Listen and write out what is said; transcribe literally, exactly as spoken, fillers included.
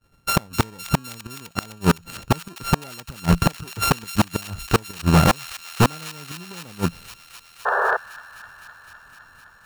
ဆောင်ခဲ့တဲ့စီမံကိန်းတွေအားလုံးကိုလက်ရှိအစိုးရလက်ထက်မှာဖတ်ဖို့အဆင်မပြေကြောင်းပြောခဲ့ပါတယ်။